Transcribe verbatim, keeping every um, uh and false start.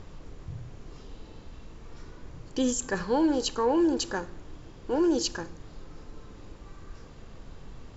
писька умничка умничка умничка